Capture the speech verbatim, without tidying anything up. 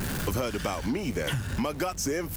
I've heard about me then. My guts are in